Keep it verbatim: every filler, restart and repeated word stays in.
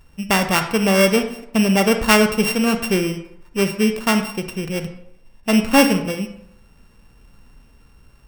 by Doctor Meredith and another politician or two, was reconstituted, and presently